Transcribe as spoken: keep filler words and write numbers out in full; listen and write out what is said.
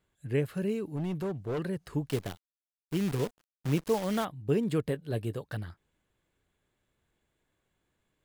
ᱨᱮᱯᱷᱟᱨᱤ ᱩᱱᱤ ᱫᱚ ᱵᱚᱞ ᱨᱮᱭ ᱛᱷᱩ ᱠᱮᱫᱟ ᱾ ᱤᱧ ᱫᱚ ᱱᱤᱛᱚᱜ ᱚᱱᱟ ᱵᱟᱹᱧ ᱡᱚᱴᱮᱫ ᱞᱟᱹᱜᱤᱫᱚᱜ ᱠᱟᱱᱟ ᱾